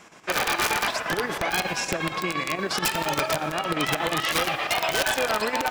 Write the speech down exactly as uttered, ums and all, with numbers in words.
thirty-five seventeen. Anderson coming on the down now, but he's got one short. Whipster on rebound.